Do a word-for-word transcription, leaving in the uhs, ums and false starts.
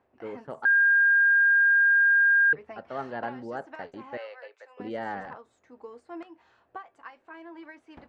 Tuh soal atau anggaran buat K I P, K I P kuliah.